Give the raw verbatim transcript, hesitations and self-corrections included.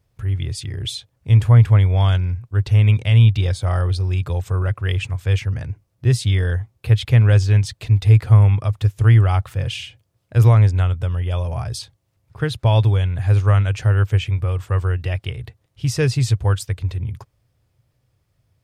previous years. In twenty twenty-one, retaining any D S R was illegal for recreational fishermen. This year, Ketchikan residents can take home up to three rockfish, as long as none of them are yellow eyes. Chris Baldwin has run a charter fishing boat for over a decade. He says he supports the continued